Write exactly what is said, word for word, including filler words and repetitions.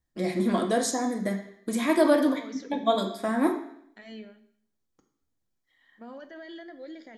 يعني ما اقدرش اعمل ده، ودي حاجة برضو اه بحسها واسر... غلط، فاهمة؟ ايوه، ما هو ده بقى اللي انا بقولك